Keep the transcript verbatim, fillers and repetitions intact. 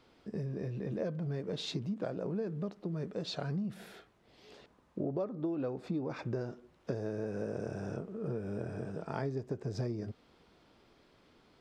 ال ال الاب ما يبقاش شديد على الاولاد، برضه ما يبقاش عنيف. وبرضه لو في واحده آآ آآ عايزه تتزين